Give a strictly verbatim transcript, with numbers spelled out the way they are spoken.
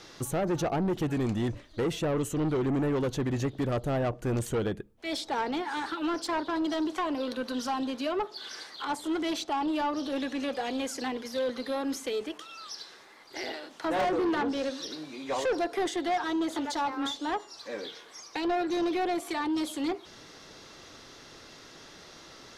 Sadece anne kedinin değil, beş yavrusunun da ölümüne yol açabilecek bir hata yaptığını söyledi. Beş tane ama çarpan giden bir tane öldürdüm zannediyor ama aslında beş tane yavru da ölebilirdi. Annesini hani bizi öldü görmüşseydik. Ee, Pazar günden beri yavru? Şurada köşede annesini çarpmışlar. Evet. Ben öldüğünü göresi annesinin.